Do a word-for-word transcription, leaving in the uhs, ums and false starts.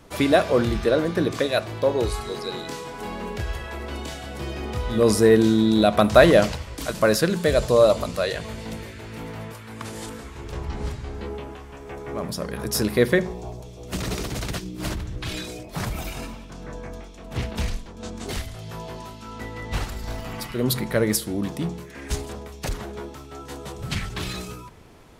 fila o literalmente le pega a todos los del los de la pantalla. Al parecer le pega a toda la pantalla. Vamos a ver, este es el jefe. Esperemos que cargue su ulti.